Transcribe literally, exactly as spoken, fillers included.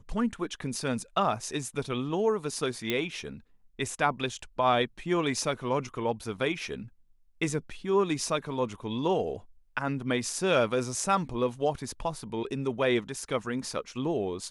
The point which concerns us is that a law of association, established by purely psychological observation, is a purely psychological law, and may serve as a sample of what is possible in the way of discovering such laws.